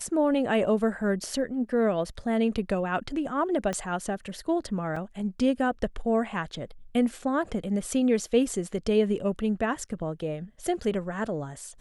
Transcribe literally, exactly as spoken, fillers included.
This morning I overheard certain girls planning to go out to the omnibus house after school tomorrow and dig up the poor Hatchet and flaunt it in the seniors' faces the day of the opening basketball game, simply to rattle us.